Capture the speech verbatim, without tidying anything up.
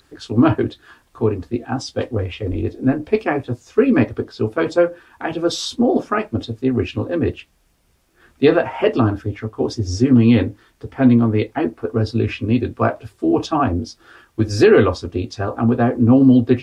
pixel mode according to the aspect ratio needed, and then pick out a three megapixel photo out of a small fragment of the original image. The other headline feature, of course, is zooming in, depending on the output resolution needed, by up to four times, with zero loss of detail and without normal digital